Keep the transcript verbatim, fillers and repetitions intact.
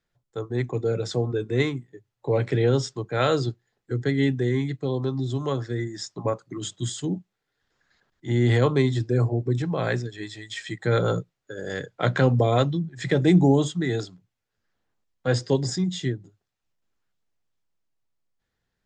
Também quando eu era só um neném, com a criança no caso, eu peguei dengue pelo menos uma vez no Mato Grosso do Sul e realmente derruba demais a gente. A gente fica é, acamado e fica dengoso mesmo. Faz todo sentido.